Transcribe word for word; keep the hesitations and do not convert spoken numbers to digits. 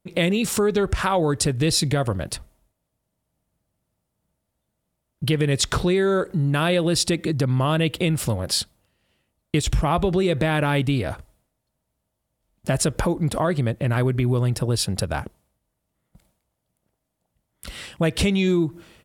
any further power to this government, given its clear nihilistic demonic influence, is probably a bad idea. That's a potent argument, and I would be willing to listen to that. Like, can you